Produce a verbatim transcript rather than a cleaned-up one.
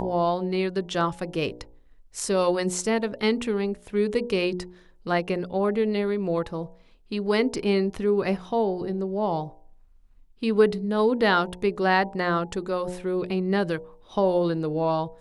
wall near the Jaffa Gate. So instead of entering through the gate like an ordinary mortal, he went in through a hole in the wall. He would no doubt be glad now to go through another hole in the wall